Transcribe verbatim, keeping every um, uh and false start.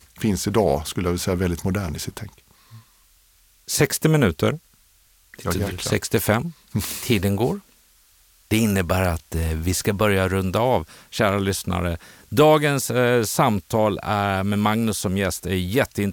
finns idag, skulle jag vilja säga, väldigt modern i sitt tänk. sextio minuter, ja, sextiofem, tiden går. Det innebär att eh, vi ska börja runda av, kära lyssnare. Dagens eh, samtal är med Magnus som gäst är jätteintressant.